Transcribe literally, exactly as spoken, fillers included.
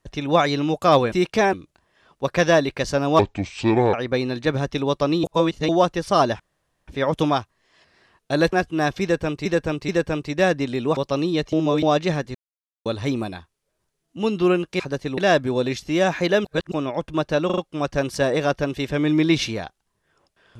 الوعي المقاوم كان، وكذلك سنوات الصراع بين الجبهة الوطنية وقوات صالح في عتمة التي كانت نافذة امتداد امتداد للوطنية ومواجهة والهيمنة. منذ انقياد الكلاب والاجتياح لم تكن عتمة لقمة سائغة في فم الميليشيا،